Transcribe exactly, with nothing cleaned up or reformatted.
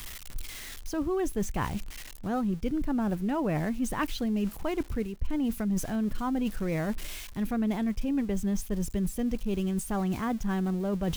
So who is this guy? Well, he didn't come out of nowhere. He's actually made quite a pretty penny from his own comedy career and from an entertainment business that has been syndicating and selling ad time on low-budget